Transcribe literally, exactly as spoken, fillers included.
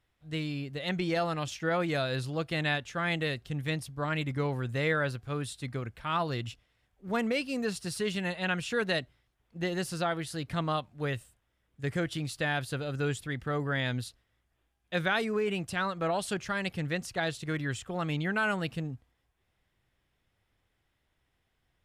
the the N B L in Australia is looking at trying to convince Bronny to go over there as opposed to go to college. When making this decision, and I'm sure that th- this has obviously come up with the coaching staffs of, of those three programs, evaluating talent, but also trying to convince guys to go to your school. I mean, you're not only can